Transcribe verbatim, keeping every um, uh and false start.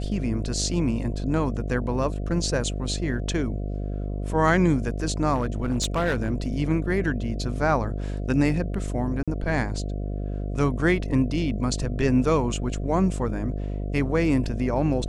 Pevium to see me and to know that their beloved princess was here too. For I knew that this knowledge would inspire them to even greater deeds of valor than they had performed in the past, though great indeed must have been those which won for them a way into the almost